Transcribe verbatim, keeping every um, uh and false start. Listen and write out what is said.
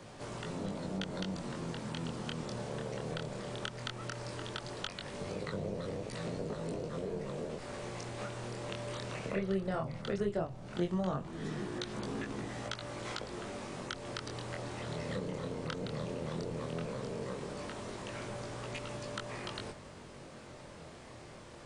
Wrigley, no. Wrigley, go. Leave him alone.